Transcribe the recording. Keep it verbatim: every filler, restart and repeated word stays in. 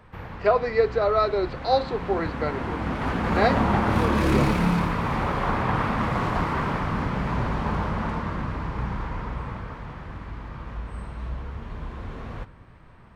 Tell the Yetzer Hara that it's also for his benefit. Okay?